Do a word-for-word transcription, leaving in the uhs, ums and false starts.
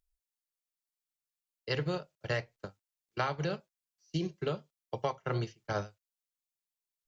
Herba erecta, glabra, simple o poc ramificada.